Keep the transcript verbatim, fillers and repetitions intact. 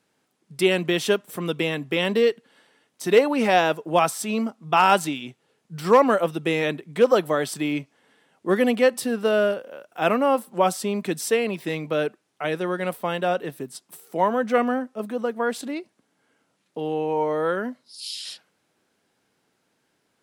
Dan Bishop from the band Bandit. Today we have Wasim Bazi, drummer of the band Good Luck Varsity. We're going to get to the, I don't know if Wasim could say anything, but either we're going to find out if it's former drummer of Good Luck Varsity or